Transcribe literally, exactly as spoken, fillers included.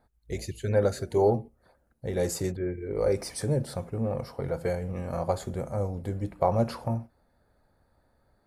exceptionnel à sept euros. Il a essayé de... ouais, exceptionnel, tout simplement. Je crois qu'il a fait une- un ratio de un ou deux buts par match, je crois.